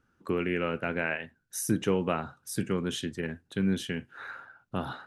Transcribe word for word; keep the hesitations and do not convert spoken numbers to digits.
隔离了大概四周吧，四周的时间，真的是啊，